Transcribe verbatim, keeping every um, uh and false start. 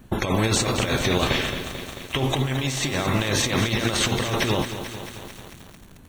Pa mu je zatretila. Tokom emisije Amnezija Miljana su pratila